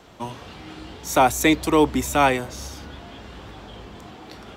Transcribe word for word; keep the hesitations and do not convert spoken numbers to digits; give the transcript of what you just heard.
sa Centro Visayas.